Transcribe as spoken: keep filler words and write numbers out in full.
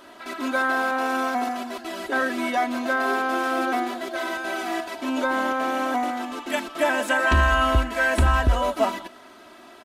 Girl, Caribbean girl, girl, girls around, girls all over.